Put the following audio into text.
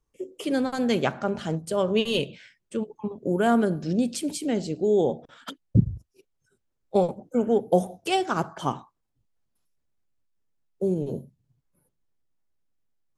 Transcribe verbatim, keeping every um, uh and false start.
좋기는 한데 약간 단점이 좀 오래 하면 눈이 침침해지고 어 그리고 어깨가 아파. 어.